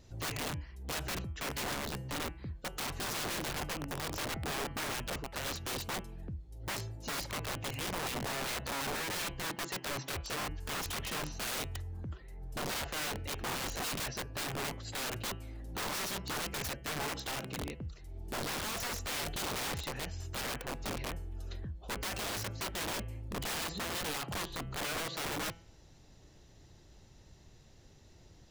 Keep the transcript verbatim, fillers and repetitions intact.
ठीक है, या फिर छोटे हो सकते हैं। तो काफी सारे यहाँ पर बहुत सारा प्लांट मैटर होता है स्पेस में, इस चीज को कहते हैं वाइड। तो वाइड एक तरीके से कंस्ट्रक्शन कंस्ट्रक्शन साइट या फिर एक नर्सरी कह सकते हैं रॉक स्टार की, तो वह सब चीजें कह सकते हैं रॉक स्टार के लिए। यहाँ से स्टार की लाइफ जो है स्टार्ट होती है। होता क्या है, सबसे पहले गैस जो है लाखों करोड़ों सालों में